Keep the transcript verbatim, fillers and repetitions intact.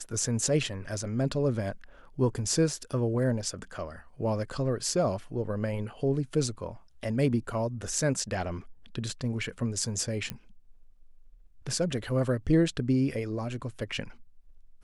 The sensation as a mental event will consist of awareness of the color, while the color itself will remain wholly physical and may be called the sense datum to distinguish it from the sensation. The subject, however, appears to be a logical fiction.